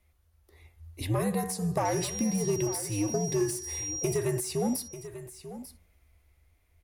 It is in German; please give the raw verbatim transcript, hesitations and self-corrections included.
Ich meine da zum Beispiel die Reduzierung des Interventions